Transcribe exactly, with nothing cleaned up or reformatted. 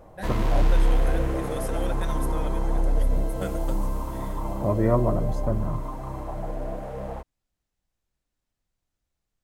طب يلا انا مستني.